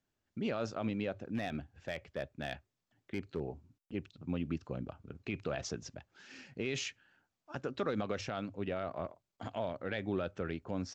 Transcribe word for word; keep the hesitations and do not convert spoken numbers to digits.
Mi az, ami miatt nem fektetne kriptó, kriptó mondjuk bitcoinba, crypto-assetsbe? És hát torony magasan ugye a, a regulatory